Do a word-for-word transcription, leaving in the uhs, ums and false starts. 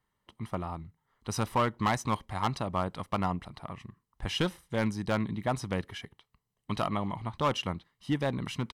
und verladen. Das erfolgt meist noch per Handarbeit auf Bananenplantagen. Per Schiff werden sie dann in die ganze Welt geschickt, unter anderem auch nach Deutschland. Hier werden im Schnitt